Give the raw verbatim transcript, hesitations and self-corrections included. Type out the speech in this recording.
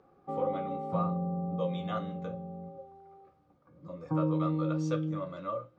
forma en un fa dominante, donde está tocando la séptima menor